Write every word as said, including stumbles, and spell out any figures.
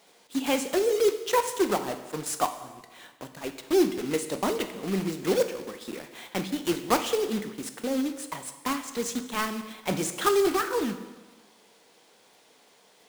He has only just arrived from Scotland, but I told him Mister Bundercombe and his daughter were here, and he is rushing into his clothes as fast as he can, and is coming round.